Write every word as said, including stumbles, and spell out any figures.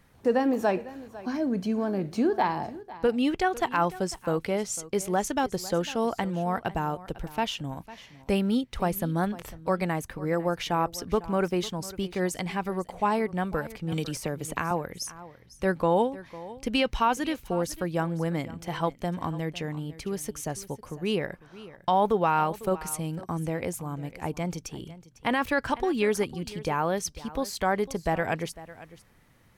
To them is like, why would you want to do that? But Mu Delta Alpha's focus is less about the social and more about the professional. They meet twice a month, organize career workshops, book motivational speakers, and have a required number of community service hours. Their goal? To be a positive force for young women to help them on their journey to a successful career, all the while focusing on their Islamic identity. And after a couple years at U T Dallas, people started to better understand